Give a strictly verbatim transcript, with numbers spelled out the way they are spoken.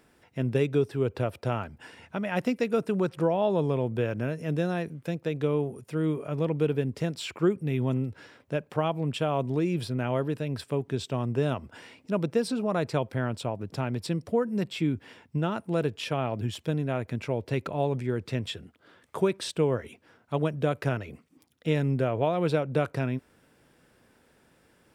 and they go through a tough time. I mean, I think they go through withdrawal a little bit, and, and then I think they go through a little bit of intense scrutiny when that problem child leaves and now everything's focused on them. You know, but this is what I tell parents all the time. It's important that you not let a child who's spinning out of control take all of your attention. Quick story. I went duck hunting, and uh, while I was out duck hunting,